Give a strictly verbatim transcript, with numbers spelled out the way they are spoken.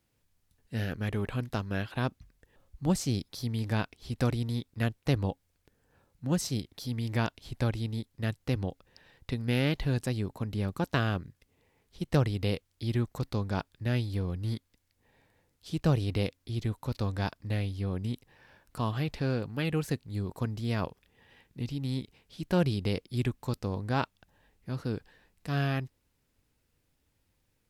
มาดูท่อนต่อมาครับもし君が一人になってももし君が一人になってもถึงแม้เธอจะอยู่คนเดียวก็ตาม一人でいることがないように一人でいることがないようにขอให้เธอไม่รู้สึกอยู่คนเดียวในที่นี้一人でいることがก็คือการ